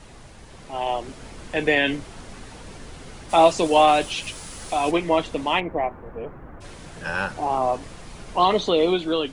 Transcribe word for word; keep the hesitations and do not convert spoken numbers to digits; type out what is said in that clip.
Um, and then I also watched, I uh, went and watched the Minecraft movie. Ah. Um, honestly, it was really